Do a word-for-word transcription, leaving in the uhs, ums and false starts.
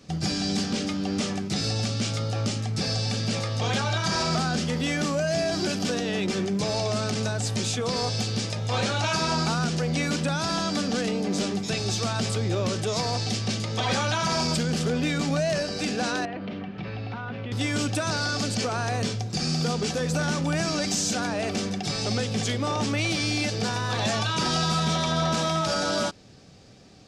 I'd give you everything and more, and that's for sure. I'd bring you diamond rings and things right to your door. To thrill you with delight, I'd give you diamonds bright. There'll be days that will excite and make you dream of me at night.